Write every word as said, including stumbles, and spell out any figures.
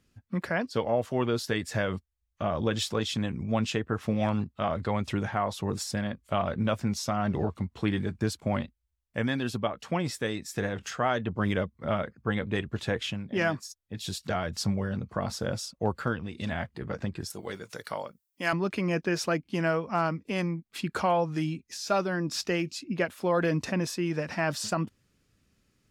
Okay. So all four of those states have uh, legislation in one shape or form uh, going through the House or the Senate. Uh, nothing signed or completed at this point. And then there's about twenty states that have tried to bring it up, uh, bring up data protection. And yeah. It's, it's just died somewhere in the process, or currently inactive, I think is the way that they call it. Yeah. I'm looking at this like, you know, um, in, if you call the southern states, you got Florida and Tennessee that have some